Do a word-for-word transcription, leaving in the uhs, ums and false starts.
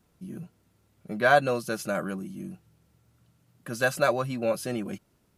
you. And God knows that's not really you. Because that's not what he wants anyway.